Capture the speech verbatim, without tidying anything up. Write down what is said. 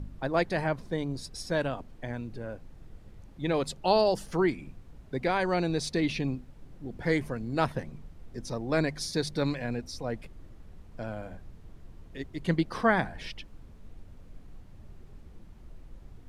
I like to have things set up, and, uh, you know, it's all free. The guy running this station will pay for nothing. It's a Linux system, and it's like, uh, it, it can be crashed.